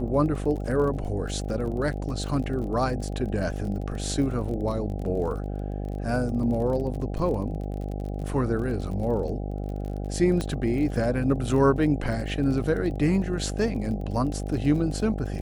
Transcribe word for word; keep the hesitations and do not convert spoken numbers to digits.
a wonderful Arab horse that a reckless hunter rides to death in the pursuit of a wild boar, and the moral of the poem, for there is a moral, seems to be that an absorbing passion is a very dangerous thing and blunts the human sympathy.